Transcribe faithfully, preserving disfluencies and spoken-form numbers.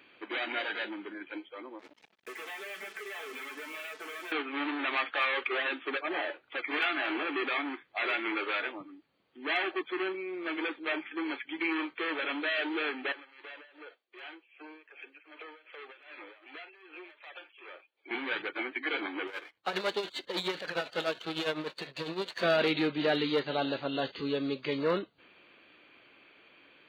ድዋ እናደርጋለን ብለን ሰምተው ነው የተባለ መፈክር ያው ለመጀመሪያ ስለሆነ ህዝቡንም ለማስተዋወቅ ያህል ስለሆነ ተክቢራ ነው ያለው ሌላውን አላለም ለዛሬ ማለት ነው ያው ቁጥሩን መግለጽ ባልችልም መስጊዱ ወልቶ በረንዳ ያለ እንዳለ ሜዳ ያለ ቢያንስ ከስድስት መቶ ሰው በላይ ነው እንዳለ እዚህ መሳተፍ ይችላል ምን ያጋጠመ ችግር አለ ለዛሬ አድማጮች እየተከታተላችሁ የምትገኙት ከሬዲዮ ቢላል እየተላለፈላችሁ የሚገኘውን